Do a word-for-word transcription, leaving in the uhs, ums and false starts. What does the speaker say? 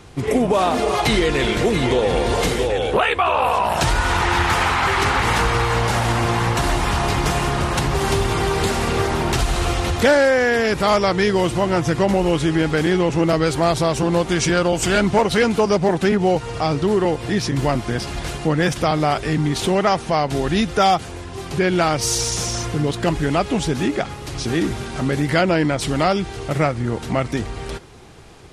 Cuba y en el mundo. ¡Play ball! ¿Qué tal, amigos? Pónganse cómodos y bienvenidos una vez más a su noticiero cien por ciento deportivo, al duro y sin guantes. Con esta, la emisora favorita de las de los campeonatos de liga. Sí, americana y nacional, Radio Martí.